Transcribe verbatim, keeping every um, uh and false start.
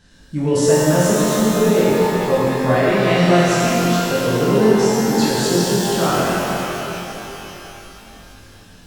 You will send messages with the baby, both in writing and by speech, that the little is your sister's child.